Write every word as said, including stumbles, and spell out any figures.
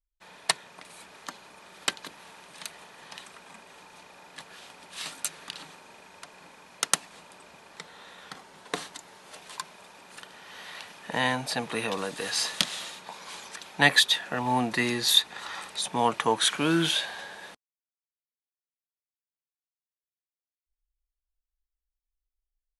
and simply hold like this. Next, remove these small torque screws.